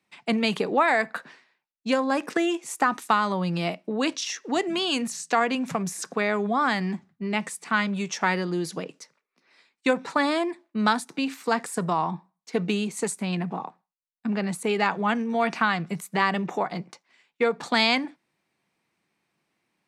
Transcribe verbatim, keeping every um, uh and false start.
and make it work, you'll likely stop following it, which would mean starting from square one next time you try to lose weight. Your plan must be flexible to be sustainable. I'm going to say that one more time. It's that important. Your plan